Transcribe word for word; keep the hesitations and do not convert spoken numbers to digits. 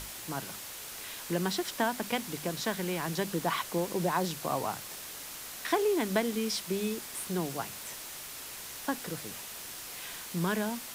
مرة، ولما شفتها فكرت بكم شغلة عن جد بضحكوا وبعجبوا أوقات. خلينا نبلش بسنو وايت. فكروا فيها، مرة